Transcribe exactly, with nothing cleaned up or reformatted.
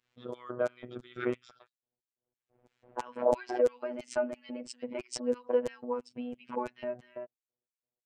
or that need to be fixed? Of course, there always is something that needs to be fixed. We hope that, that once we before the, the